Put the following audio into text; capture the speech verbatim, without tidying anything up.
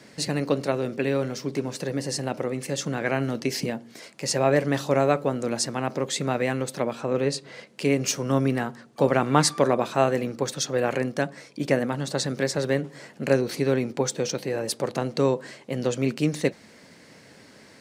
Se han encontrado empleo en los últimos tres meses en la provincia es una gran noticia, que se va a ver mejorada cuando la semana próxima vean los trabajadores que en su nómina cobran más por la bajada del impuesto sobre la renta y que además nuestras empresas ven reducido el impuesto de sociedades. Por tanto, en dos mil quince...